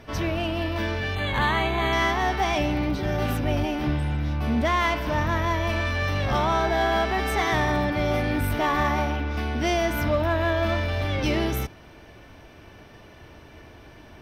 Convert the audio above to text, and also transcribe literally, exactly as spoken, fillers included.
Dream I have angels' wings, and I fly all over town and sky. This world used